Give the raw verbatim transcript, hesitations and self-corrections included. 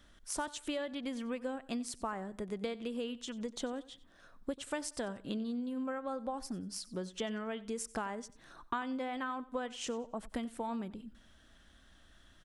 Such fear did his rigor inspire that the deadly hatred of the church, which festered in innumerable bosoms, was generally disguised under an outward show of conformity.